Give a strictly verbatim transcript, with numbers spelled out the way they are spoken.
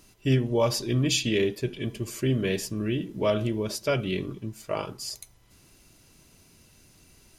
He was initiated into Freemasonry while he was studying in France.